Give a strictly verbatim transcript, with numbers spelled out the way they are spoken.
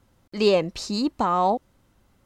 脸皮薄